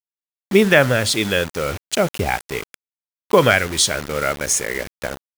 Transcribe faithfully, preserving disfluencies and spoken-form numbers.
Minden más innentől csak játék. Komáromi Sándorral beszélgettem.